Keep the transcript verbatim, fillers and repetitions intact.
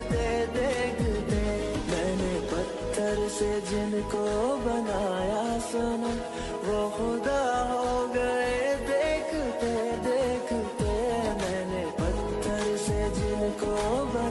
देखते मैंने पत्थर से जिनको बनाया सनम, वो खुदा हो गए देखते देखते। मैंने पत्थर से जिनको